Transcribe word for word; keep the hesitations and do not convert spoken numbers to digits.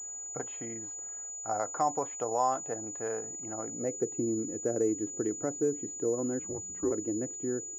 but she's uh, accomplished a lot, and to you know make the team at that age is pretty impressive. She's still on there. She wants to try it again next year.